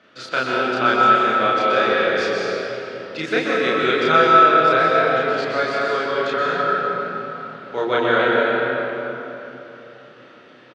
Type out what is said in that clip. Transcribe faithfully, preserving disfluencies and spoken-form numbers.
Spend a little time thinking about today is, do you think it would be a good time to exactly when Jesus Christ is going to return? Or when you're at